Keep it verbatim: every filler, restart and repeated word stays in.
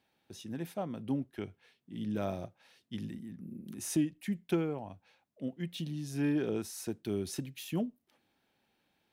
assassiner les femmes. Donc, il a, il, il, ses tuteurs ont utilisé euh, cette séduction